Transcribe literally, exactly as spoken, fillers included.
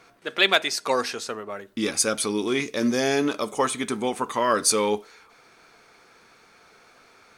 The playmat is gorgeous, everybody. Yes, absolutely. And then, of course, you get to vote for cards. So